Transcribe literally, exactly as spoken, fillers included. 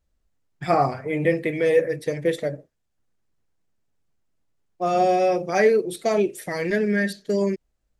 हाँ, Indian team में champions trophy. भाई उसका फाइनल मैच तो